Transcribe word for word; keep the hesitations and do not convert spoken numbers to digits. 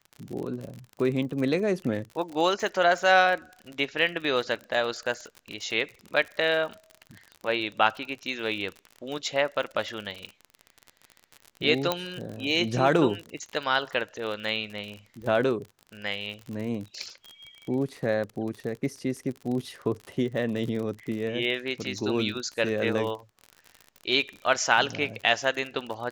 गोल है, कोई हिंट मिलेगा इसमें? वो गोल से थोड़ा सा डिफरेंट भी हो सकता है उसका स- ये शेप, बट वही बाकी की चीज वही है। पूंछ है पर पशु नहीं। ये तुम पूछ ये है, चीज झाड़ू। तुम इस्तेमाल करते हो। नहीं नहीं। झाड़ू। नहीं। नहीं। पूछ है, पूछ है, किस चीज की पूछ होती है, नहीं होती है, ये भी और चीज तुम गोल यूज से करते हो। अलग। एक और साल के एक यार, ऐसा दिन तुम बहुत